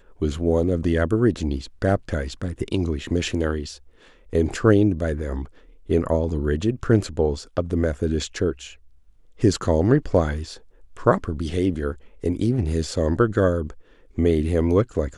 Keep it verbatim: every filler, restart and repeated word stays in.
was one of the Aborigines baptized by the English missionaries and trained by them in all the rigid principles of the Methodist Church. His calm replies, proper behavior, and even his somber garb made him look like